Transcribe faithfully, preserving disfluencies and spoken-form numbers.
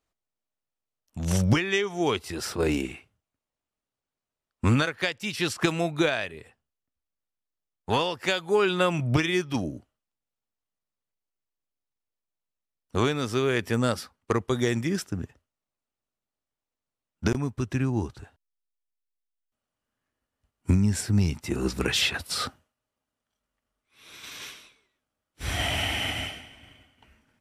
в блевоте своей, в наркотическом угаре, в алкогольном бреду. Вы называете нас пропагандистами? Да мы патриоты. Не смейте возвращаться.